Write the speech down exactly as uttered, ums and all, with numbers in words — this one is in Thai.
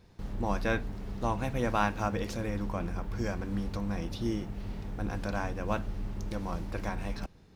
หมอจะลองให้พยาบาลพาไปเอ็กซเรย์ดูก่อนนะครับเผื่อมันมีตรงไหนที่มันอันตรายแต่ว่าเดี๋ยวหมอจัดการให้ครับ